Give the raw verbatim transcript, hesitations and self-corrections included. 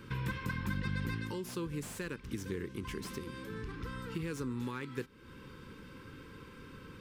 Also, his setup is very interesting. He has a mic that